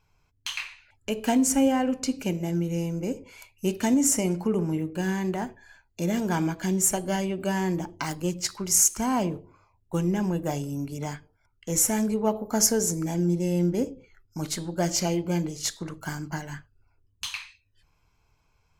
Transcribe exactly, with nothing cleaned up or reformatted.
Ekkanisa ya Lutikko e Namirembe y'ekkanisa enkulu mu Uganda era ng'amakanisa ga Uganda ag'Ekikristaayo gonna mwe gayingira. Esangibwa ku kasozi Namirembe mu kibuga kya Uganda ekikulu Kampala.